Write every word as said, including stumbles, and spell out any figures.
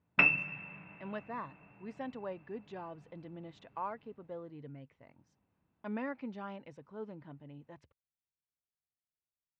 And with that, we sent away good jobs and diminished our capability to make things. American Giant is a clothing company that's